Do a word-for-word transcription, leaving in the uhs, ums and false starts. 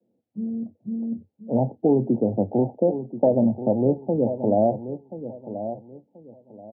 Les polítiques de clúster poden establir-se i escalar